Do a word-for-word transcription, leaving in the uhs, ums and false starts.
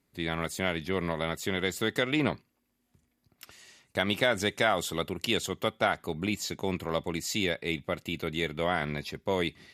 Quotidiano Nazionale, giorno La Nazione, il Resto del Carlino. Kamikaze e caos, la Turchia sotto attacco, blitz contro la polizia e il partito di Erdogan. C'è poi